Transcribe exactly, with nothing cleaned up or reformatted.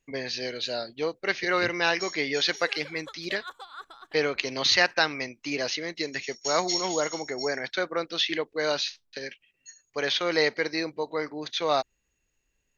vencer. O sea, yo prefiero verme algo que yo sepa que es mentira, pero que no sea tan mentira, ¿sí me entiendes? Que pueda uno jugar como que, bueno, esto de pronto sí lo puedo hacer. Por eso le he perdido un poco el gusto